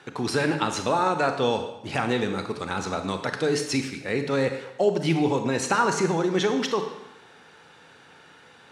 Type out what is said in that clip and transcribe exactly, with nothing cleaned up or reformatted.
kuzen a zvláda to, ja neviem, ako to nazvať, no tak to je sci-fi, hej, to je obdivuhodné. Stále si hovoríme, že už to